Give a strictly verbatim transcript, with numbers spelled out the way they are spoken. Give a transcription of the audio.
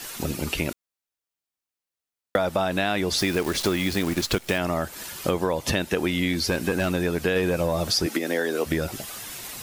when, when camp. Drive by now, you'll see that we're still using it. We just took down our overall tent that we used that, that down there the other day. That'll obviously be an area that'll be a